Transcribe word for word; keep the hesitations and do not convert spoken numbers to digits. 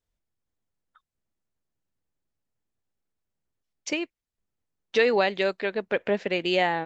Sí, yo igual, yo creo que pre- preferiría